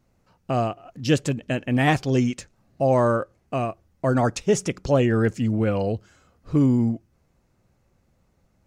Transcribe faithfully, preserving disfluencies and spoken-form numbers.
uh, just an, an athlete or uh, or an artistic player, if you will, who